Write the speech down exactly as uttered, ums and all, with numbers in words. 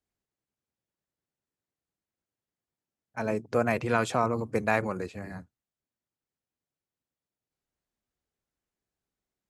อะไรตัวไหนที่เราชอบเราก็เป็นได้หมดเลยใช่ไหมครับ